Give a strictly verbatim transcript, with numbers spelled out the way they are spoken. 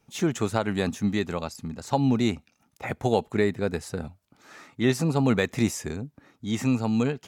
청취율 조사를 위한 준비에 들어갔습니다. 선물이 대폭 업그레이드가 됐어요. 일 승 선물 매트리스, 이 승 선물